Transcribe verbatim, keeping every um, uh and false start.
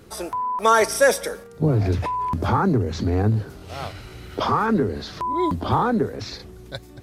my sister. What is this ponderous, man? Wow. Ponderous. Ponderous.